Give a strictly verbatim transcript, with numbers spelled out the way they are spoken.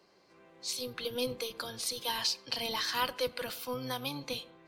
simplemente consigas relajarte profundamente